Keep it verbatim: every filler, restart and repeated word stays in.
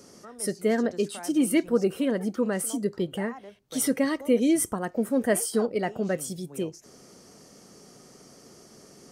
Ce terme est utilisé pour décrire la diplomatie de Pékin, qui se caractérise par la confrontation et la combativité.